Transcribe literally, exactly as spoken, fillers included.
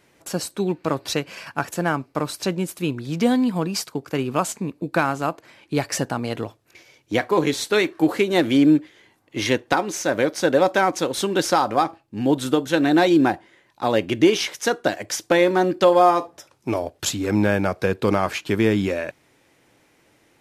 Chce stůl pro tři a chce nám prostřednictvím jídelního lístku, který vlastní, ukázat, jak se tam jedlo. Jako historik kuchyně vím, že tam se v roce devatenáct set osmdesát dva moc dobře nenajíme, ale když chcete experimentovat... No, příjemné na této návštěvě je,